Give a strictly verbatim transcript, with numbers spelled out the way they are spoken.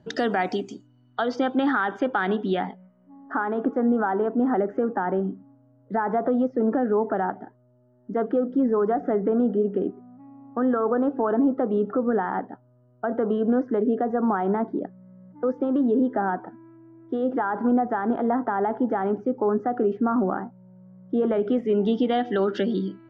उठकर बैठी थी और उसने अपने हाथ से पानी पिया है। खाने के चंद निवाले अपने हलक से उतारे हैं। राजा तो ये सुनकर रो पड़ा था, जबकि उसकी जोजा सजदे में गिर गई थी। उन लोगों ने फौरन ही तबीब को बुलाया था और तबीब ने उस लड़की का जब मुआयना किया तो उसने भी यही कहा था कि एक रात में न जाने अल्लाह ताला की जानिब से कौन सा करिश्मा हुआ है कि ये लड़की जिंदगी की तरफ लौट रही है।